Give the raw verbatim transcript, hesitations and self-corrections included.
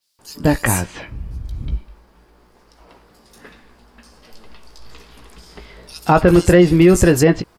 da casa. Ah, tá no três mil trezentos